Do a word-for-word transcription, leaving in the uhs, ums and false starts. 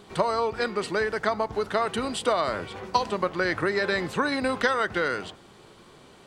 toiled endlessly to come up with cartoon stars, ultimately creating three new characters.